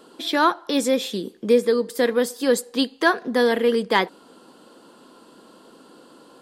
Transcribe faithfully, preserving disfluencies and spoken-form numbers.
Això és així des de l'observació estricta de la realitat.